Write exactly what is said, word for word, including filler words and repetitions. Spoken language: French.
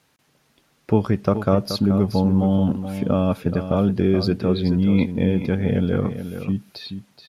Pour Rita Katz, le gouvernement fédéral des États-Unis est derrière leur fuite.